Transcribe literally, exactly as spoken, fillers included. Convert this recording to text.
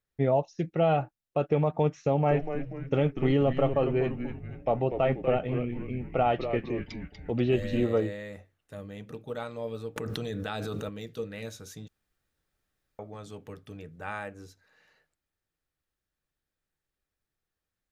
home office para para ter uma condição mais tranquila para fazer, para botar em, pra- em, em prática esse objetivo aí. É, também procurar novas oportunidades. Eu também tô nessa, assim, de algumas oportunidades.